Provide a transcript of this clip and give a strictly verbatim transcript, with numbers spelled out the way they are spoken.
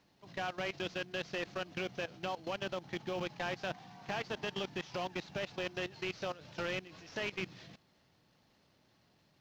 Car riders in this uh, front group that not one of them could go with Kaiser. Kaiser did look the strongest, especially in the, these sort of terrain. He decided